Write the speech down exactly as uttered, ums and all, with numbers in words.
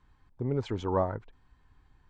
The ministers arrived.